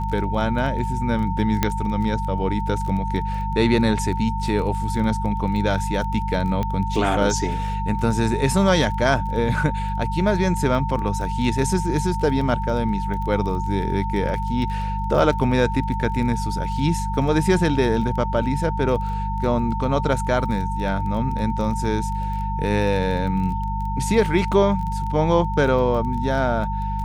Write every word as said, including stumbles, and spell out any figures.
peruana, esa es una de mis gastronomías favoritas, como que de ahí viene el ceviche o fusionas con comida asiática, ¿no? Con chifas. Claro, sí. Entonces, eso no hay acá. Eh, aquí más bien se van por los ajíes. Eso, es, eso está bien marcado en mis recuerdos, de, de que aquí toda la comida típica tiene sus ajís, como decías el de, el de papaliza, pero con, con otras carnes ya, ¿no? Entonces, eh, sí es rico, supongo, pero ya...